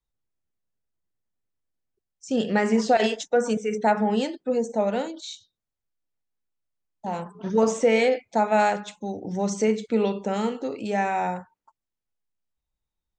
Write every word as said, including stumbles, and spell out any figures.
Sim, mas isso aí, tipo assim, vocês estavam indo pro restaurante? Tá. Você tava, tipo, você de pilotando e a.